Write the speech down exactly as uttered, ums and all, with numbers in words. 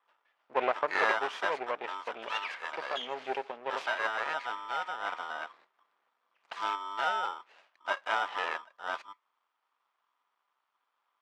della forza propulsiva di varie stelle che fanno il giro tondo alla Terra.